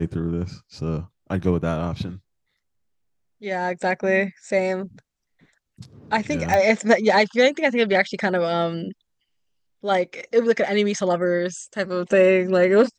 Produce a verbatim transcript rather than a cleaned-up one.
through this. So I'd go with that option. Yeah, exactly. Same. I think yeah. I, it's yeah. I really think I think it'd be actually kind of um like it was like an enemies to lovers type of thing. Like it was